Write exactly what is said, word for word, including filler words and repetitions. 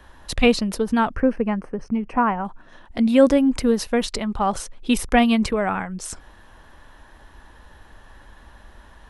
His patience was not proof against this new trial, and yielding to his first impulse, he sprang into her arms.